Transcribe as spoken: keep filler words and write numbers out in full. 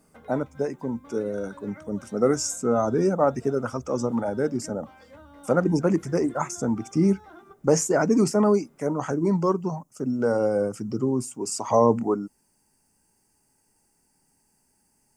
انا ابتدائي كنت كنت كنت في مدارس عاديه، بعد كده دخلت ازهر من اعدادي وثانوي. فانا بالنسبه لي ابتدائي احسن بكتير، بس اعدادي وثانوي كانوا حلوين برضو في ال- في الدروس والصحاب وال